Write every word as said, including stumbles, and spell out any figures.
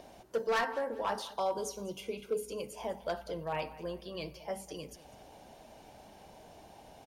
The blackbird watched all this from the tree, twisting its head left and right, blinking and testing its...